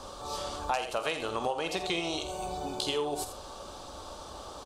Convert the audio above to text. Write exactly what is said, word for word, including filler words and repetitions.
Aí, tá vendo? No momento que, que eu